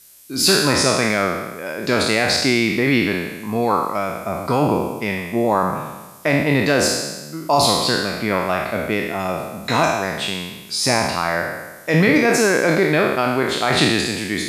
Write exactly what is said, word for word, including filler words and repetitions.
certainly something of uh, Dostoevsky, maybe even more uh, of Gogol in Warm. And, and it does also certainly feel like a bit of gut-wrenching satire. And maybe that's a, a good note on which I should just introduce